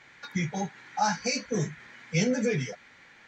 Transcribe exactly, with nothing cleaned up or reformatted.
people a hate group in the video.